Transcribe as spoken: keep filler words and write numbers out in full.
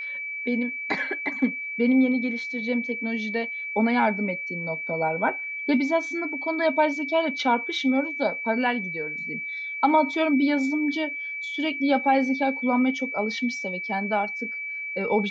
benim benim yeni geliştireceğim teknolojide ona yardım ettiğim noktalar var. Ya biz aslında bu konuda yapay zeka ile çarpışmıyoruz da paralel gidiyoruz diyeyim. Ama atıyorum bir yazılımcı sürekli yapay zeka kullanmaya çok alışmışsa ve kendi artık e,